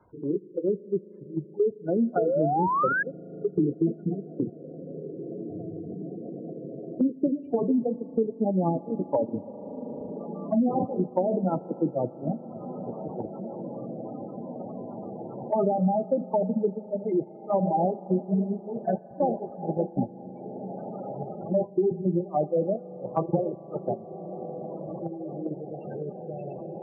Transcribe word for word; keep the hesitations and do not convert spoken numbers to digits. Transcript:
नहीं फायदे नहीं करते रिकॉर्डिंग कर सकते हैं। हम यहाँ पे रिकॉर्डिंग हम यहाँ पर रिकॉर्ड में आपको कुछ बात हैं और हमारे को रिकॉर्डिंग जैसे कहते हैं इसका माउथ को एक्स्ट्रा मदद है मैं पेज में जो आ जाएगा हम इसका